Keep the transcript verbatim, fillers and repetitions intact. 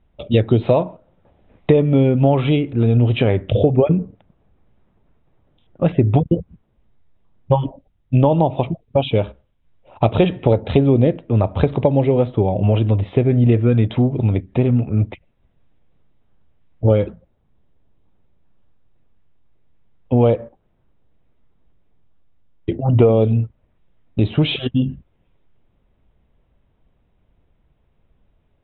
Il y a que ça. T'aimes euh, manger, la nourriture elle est trop bonne. Ouais, c'est bon. Non, non, non, franchement, c'est pas cher. Après, pour être très honnête, on a presque pas mangé au restaurant. On mangeait dans des seven-Eleven et tout. On avait tellement. Ouais, ouais. Les udon, les sushis.